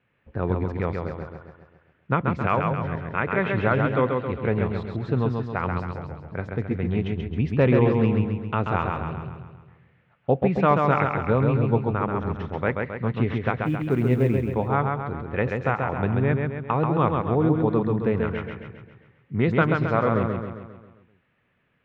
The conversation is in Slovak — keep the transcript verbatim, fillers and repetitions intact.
Teologický osvet. Napísal, že najkrajší zážitok je pre neho skúsenosť s tajomstvom, respektíve niečím mysterióznym a záhadným. Opísal sa ako veľmi hlboko nábožný človek, no tiež taký, ktorý neverí v Boha, ktorý trestá a odmenuje, alebo má vôľu podobnú tej našej. Miestami sa zároveň